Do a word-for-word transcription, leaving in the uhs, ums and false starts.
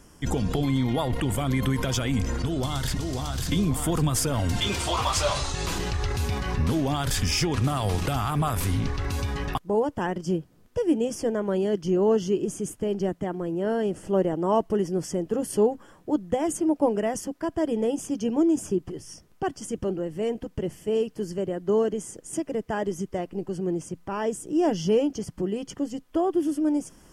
E compõem o Alto Vale do Itajaí. No ar, no ar, informação. Informação. No ar, Jornal da Amave. Boa tarde. Teve início na manhã de hoje e se estende até amanhã em Florianópolis, no Centro-Sul, o décimo Congresso Catarinense de Municípios. Participam do evento prefeitos, vereadores, secretários e técnicos municipais e agentes políticos de todos os municípios.